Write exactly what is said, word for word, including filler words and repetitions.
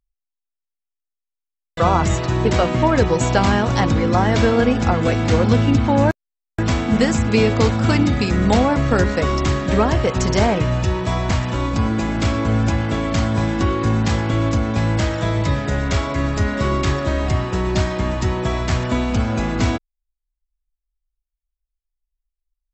Frost. If affordable style and reliability are what you're looking for, this vehicle couldn't be more perfect. Drive it today.